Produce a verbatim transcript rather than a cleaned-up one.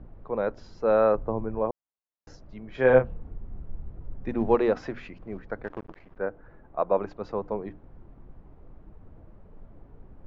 konec toho minulého s tím, že ty důvody asi všichni už tak jako tušíte a bavili jsme se o tom i